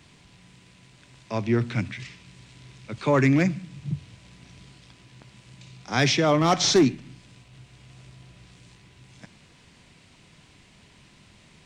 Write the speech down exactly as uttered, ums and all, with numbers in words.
of your country. Accordingly, I shall not seek